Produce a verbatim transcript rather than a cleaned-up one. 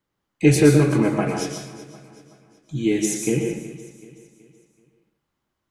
Eso es lo que me parece. ¿Y es que?